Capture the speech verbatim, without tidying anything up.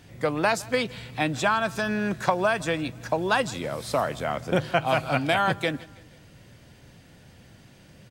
Gillespie and Jonathan Collegio, Collegio sorry, Jonathan, of American